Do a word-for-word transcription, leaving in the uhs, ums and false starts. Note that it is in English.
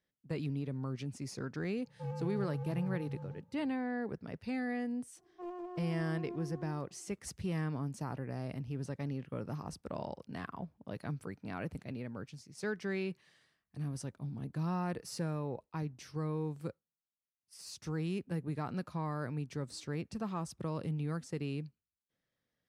that you need emergency surgery. So we were like getting ready to go to dinner with my parents. And it was about six p.m. on Saturday. And he was like, I need to go to the hospital now. Like, I'm freaking out. I think I need emergency surgery. And I was like, oh my God. So I drove straight, like we got in the car and we drove straight to the hospital in New York City.